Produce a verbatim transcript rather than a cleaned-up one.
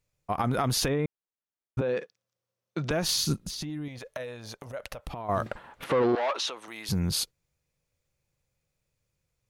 I'm I'm saying that this series is ripped apart for lots of reasons.